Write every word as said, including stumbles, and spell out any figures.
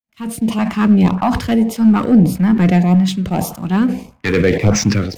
Katzentag haben ja auch Tradition bei uns, ne? Bei der Rheinischen Post, oder? Ja, der Weltkatzentag ist